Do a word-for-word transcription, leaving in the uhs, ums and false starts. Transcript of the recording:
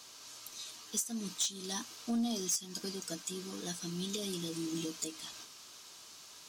Esta mochila une el centro educativo, la familia y la biblioteca.